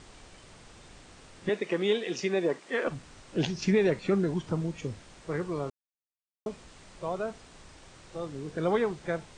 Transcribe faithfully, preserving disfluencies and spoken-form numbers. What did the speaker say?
Fíjate que a mí el, el cine de el cine de acción me gusta mucho. Por ejemplo, las, todas, todas me gustan. La voy a buscar.